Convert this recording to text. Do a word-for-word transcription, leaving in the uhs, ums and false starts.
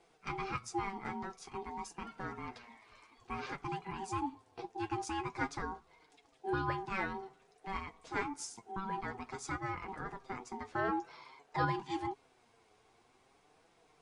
and the Hatsmen are not in the least bit bothered. They're happily grazing. You can see the cattle mowing down the plants, mowing down the cassava and other plants in the farm, going even